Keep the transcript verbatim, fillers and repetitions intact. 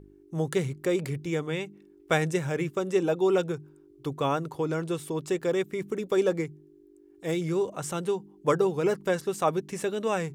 मूंखे हिक ई घिटीअ में पंहिंजे हरीफ़नि जे लॻोलॻि दुकान खोलण जो सोचे करे फ़िफ़िड़ी पई लॻे ऐं इहो असां जो वॾो ग़लतु फ़ैसिलो साबितु थी सघंदो आहे।